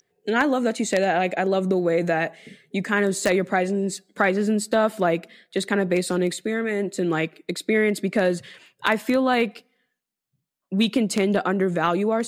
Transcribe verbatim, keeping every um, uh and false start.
And I love that you say that. Like, I love the way that you kind of set your prizes, prizes and stuff, like just kind of based on experiments and like experience, because I feel like we can tend to undervalue our